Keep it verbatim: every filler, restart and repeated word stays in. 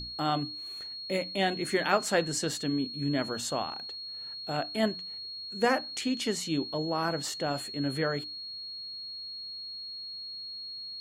Um, and if you're outside the system, you never saw it. Uh, and that teaches you a lot of stuff in a very